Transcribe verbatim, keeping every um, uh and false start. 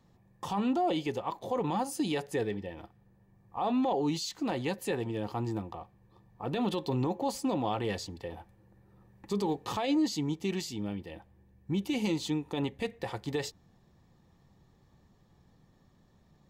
噛んだはいいけど、あ、これまずいやつやで、みたいな。あんま美味しくないやつやで、みたいな感じなんか。あ、でもちょっと残すのもあれやし、みたいな。ちょっとこう、飼い主見てるし、今、みたいな。見てへん瞬間にペッて吐き出し、